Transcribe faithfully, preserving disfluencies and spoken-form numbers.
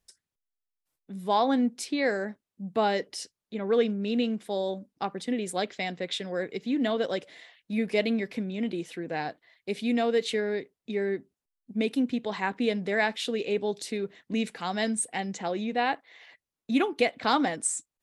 volunteer, but, you know, really meaningful opportunities like fan fiction, where if you know that like you're getting your community through that, if you know that you're, you're making people happy and they're actually able to leave comments and tell you that, you don't get comments